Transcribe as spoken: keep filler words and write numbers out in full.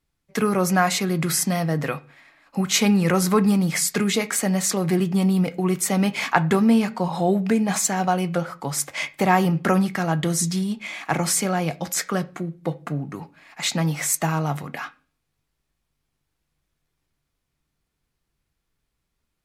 Větru roznášeli dusné vedro. Hučení rozvodněných stružek se neslo vylidněnými ulicemi a domy jako houby nasávaly vlhkost, která jim pronikala do zdí a rozsila je od sklepů po půdu, až na nich stála voda.